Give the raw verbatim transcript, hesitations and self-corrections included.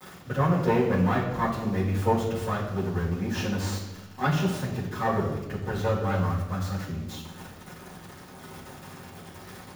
But on a day when my party may be forced to fight with the revolutionists, I shall think it cowardly to preserve my life by such means.